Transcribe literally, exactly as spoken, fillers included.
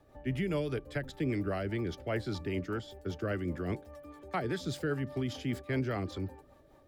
Did you know that texting and driving is twice as dangerous as driving drunk? Hi, this is Fairview Police Chief Ken Johnson.